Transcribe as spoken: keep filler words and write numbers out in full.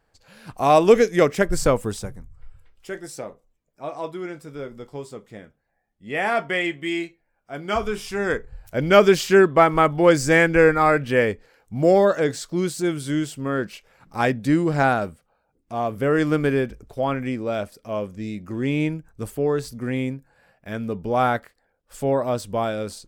Uh, look at yo. Check this out for a second. Check this out. I'll, I'll do it into the the close up cam. Yeah, baby. Another shirt. Another shirt by my boy Xander and R J. More exclusive Zeus merch. I do have a very limited quantity left of the green, the forest green, and the black For Us By Us